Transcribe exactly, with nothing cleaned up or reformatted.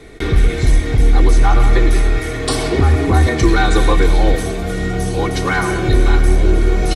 I was not offended. I knew I had to rise above it all, or drown in my own